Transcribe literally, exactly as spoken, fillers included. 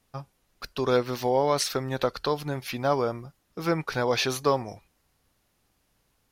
które wywołała swym nietaktownym finałem, wymknęła się z domu.